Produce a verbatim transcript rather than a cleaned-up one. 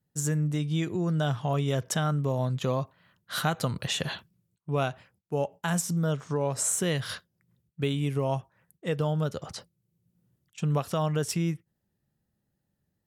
زندگی او نهایتاً با آنجا ختم بشه و با عزم راسخ به این راه ادامه داد. چون وقت آن رسید